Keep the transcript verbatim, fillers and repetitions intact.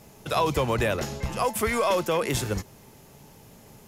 automodellen. Dus ook voor uw auto is er een